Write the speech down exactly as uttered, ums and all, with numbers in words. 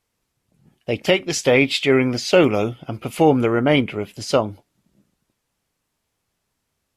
They take the stage during the solo and perform the remainder of the song.